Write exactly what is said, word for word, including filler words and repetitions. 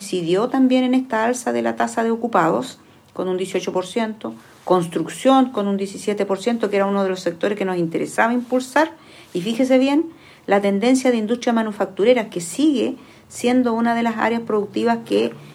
incidió también en esta alza de la tasa de ocupados, con un dieciocho por ciento, construcción con un diecisiete por ciento, que era uno de los sectores que nos interesaba impulsar, y fíjese bien, la tendencia de industria manufacturera, que sigue siendo una de las áreas productivas que